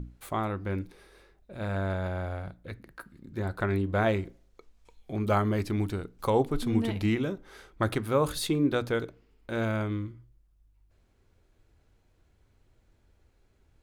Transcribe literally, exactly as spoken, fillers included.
vader ben, uh, ik ja, kan er niet bij om daarmee te moeten kopen, te moeten nee. dealen. Maar ik heb wel gezien dat er... Um,